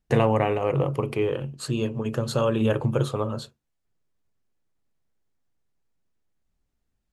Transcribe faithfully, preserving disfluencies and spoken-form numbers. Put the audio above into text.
laboral, la verdad, porque sí, es muy cansado lidiar con personas así.